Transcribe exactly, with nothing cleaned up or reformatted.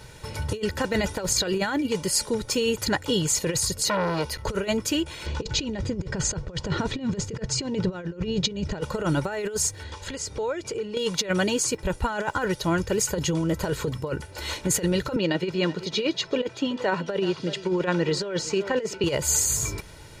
Il-Kabinet Awstraljan jiddiskuti tnaqqis fir-restrizzjonijiet kurrenti. Iċ-Ċina tindika s-sapport tagħha fl-investigazzjoni dwar l-oriġini tal-coronavirus. Fl-isport, il-Lig Ġermaniż jipprepara għar-ritorn tal-istaġun tal-futbol. Insellmilkom jiena Vivian Buttigieg, bullettin ta' aħbarijiet miġbura mir-riżorsi tal-S B S.